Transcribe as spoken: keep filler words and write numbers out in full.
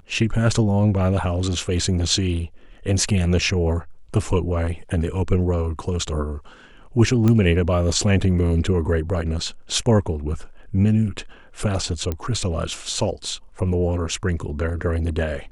She passed along by the houses facing the sea and scanned the shore, the footway, and the open road close to her, which, illuminated by the slanting moon to a great brightness, sparkled with minute facets of crystallized salts from the water sprinkled there during the day.